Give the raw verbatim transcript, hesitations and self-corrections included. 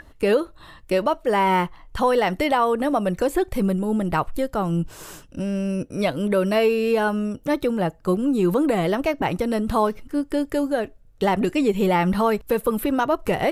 Kiểu kiểu bắp là thôi làm tới đâu, nếu mà mình có sức thì mình mua mình đọc, chứ còn um, nhận donate um, nói chung là cũng nhiều vấn đề lắm các bạn, cho nên thôi cứ cứ cứ làm được cái gì thì làm thôi. Về phần phim Ma Bóp kể